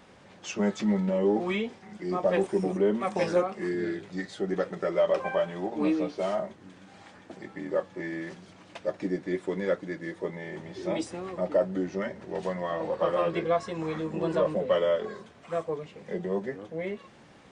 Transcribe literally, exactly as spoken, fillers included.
Soin ti moun nan yo. Oui. Et pas aucun problème. Et direction départementale là va accompagner vous dans ce sens. Et puis après la qui téléphoner, la qui téléphoner Miss en cas de besoin, on va on va pas déplacer moi le bon amour. D'accord monsieur. Et bien OK. Oui.